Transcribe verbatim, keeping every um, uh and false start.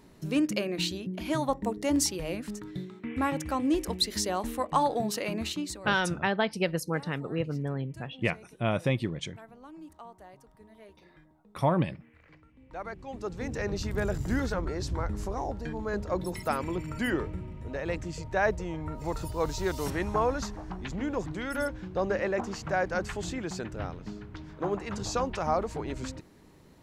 windenergie heel wat potentie heeft, maar het kan niet op zichzelf voor al onze energie zorgen. Um, I'd like to give this more time, but we have a million questions. Yeah, uh, thank you, Richard. Waar we lang niet altijd op kunnen rekenen. Carmen. Daarbij komt dat windenergie wellicht duurzaam is, maar vooral op dit moment ook nog tamelijk duur. En de elektriciteit die wordt geproduceerd door windmolens is nu nog duurder dan de elektriciteit uit fossiele centrales. En om het interessant te houden voor investeerders.